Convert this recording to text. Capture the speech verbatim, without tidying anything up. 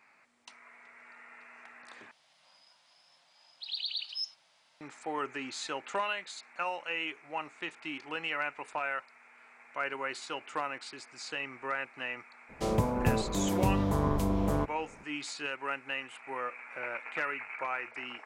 For the Siltronics L A one fifty linear amplifier. By the way, Siltronics is the same brand name as Swan. Both these uh, brand names were uh, carried by the